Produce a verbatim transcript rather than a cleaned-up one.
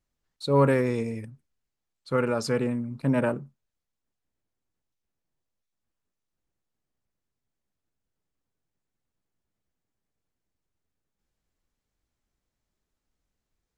sobre, sobre la serie en general.